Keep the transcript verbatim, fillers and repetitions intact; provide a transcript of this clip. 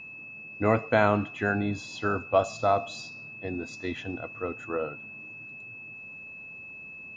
Northbound journeys serve bus stops in the Station Approach Road.